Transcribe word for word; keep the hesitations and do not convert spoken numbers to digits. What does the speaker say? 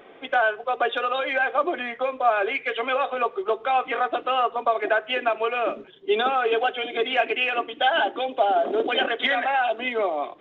Hospital, compa, yo no doy a Jamori, compa, le que yo me bajo y los lo cago tierras a todos, compa, para que te atiendan, boludo. Y no, y el guacho él quería, quería ir al hospital, compa, no voy a respirar más, amigo.